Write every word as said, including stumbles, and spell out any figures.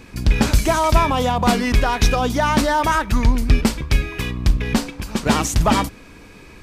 Голова моя болит так, что я не могу. Раз, два.